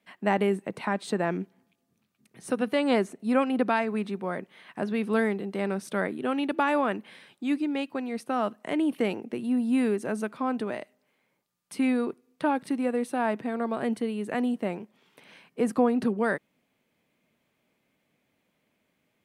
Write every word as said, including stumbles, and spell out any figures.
that is attached to them. So the thing is, you don't need to buy a Ouija board, as we've learned in Dano's story. You don't need to buy one. You can make one yourself. Anything that you use as a conduit to talk to the other side, paranormal entities, anything, is going to work.